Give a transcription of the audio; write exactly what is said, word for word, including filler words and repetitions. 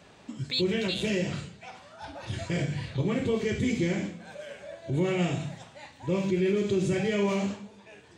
On a l'affaire. Au moins pour que pique, hein. Voilà. Donc les lotos aliawa